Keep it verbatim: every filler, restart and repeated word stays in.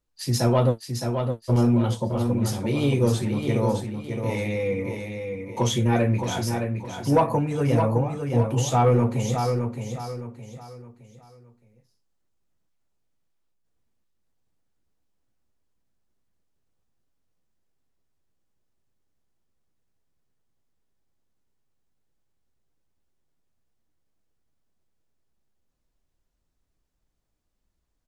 Si salgo a, to- si salgo a to- tomarme unas copas con mis amigos, si no quiero, si no quiero eh, eh, cocinar en mi cocinar casa. en mi casa. ¿Tú has comido ya o tú sabes lo que es? ¿Sabes lo que es?